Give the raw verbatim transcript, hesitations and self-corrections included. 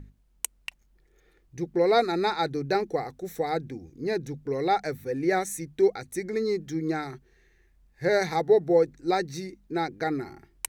Dukplɔla Nana Addo Dankwa Akufo-Addo nye dukplɔla evelia si to atiglinyi dunya he habɔbɔ la dzi na Ghana.